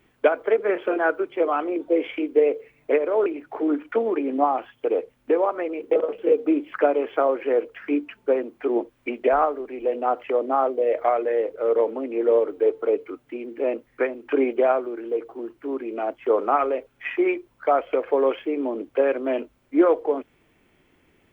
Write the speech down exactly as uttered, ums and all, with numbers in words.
dar trebuie să ne aducem aminte și de eroii culturii noastre, de oamenii deosebiți care s-au jertfit pentru idealurile naționale ale românilor de pretutindeni, pentru idealurile culturii naționale și, ca să folosim un termen, eu consider